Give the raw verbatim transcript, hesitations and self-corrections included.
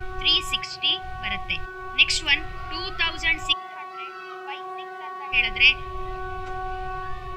Three sixty ಬರುತ್ತೆ. Next one two thousand six hundred by six ಅಂತ ಹೇಳಿದ್ರೆ